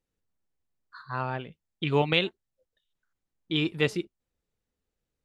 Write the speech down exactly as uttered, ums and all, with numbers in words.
Ah, vale. Y Gomel, y deci-